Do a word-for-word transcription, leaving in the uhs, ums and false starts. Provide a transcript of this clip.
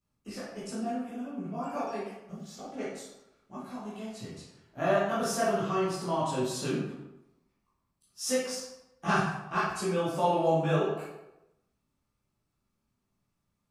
It's, it's American owned. Why can't they... Oh, stop it. Why can't they get it? Uh, number seven, Heinz tomato soup. Six, Actimel follow-on milk.